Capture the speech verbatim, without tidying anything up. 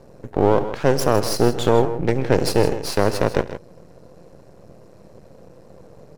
博堪萨斯州林肯县辖下的